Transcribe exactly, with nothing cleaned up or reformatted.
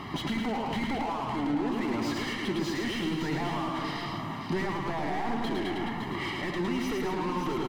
People, people are oblivious to this issue if they have a, they have a bad attitude. At least they don't know the